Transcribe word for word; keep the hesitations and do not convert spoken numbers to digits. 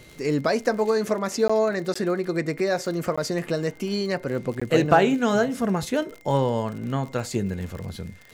el país tampoco da información, entonces lo único que te queda son informaciones clandestinas, pero porque el país, ¿El no... país no da información o no trasciende la información?